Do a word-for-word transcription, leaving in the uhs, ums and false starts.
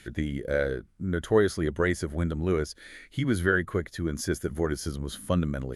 the uh, notoriously abrasive Wyndham Lewis, he was very quick to insist that vorticism was fundamentally